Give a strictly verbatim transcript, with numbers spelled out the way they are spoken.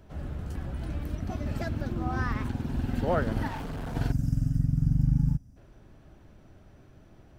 ちょっと怖い。怖いよね。